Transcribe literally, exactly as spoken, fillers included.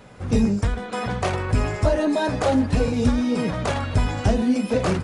Para man pantay arrive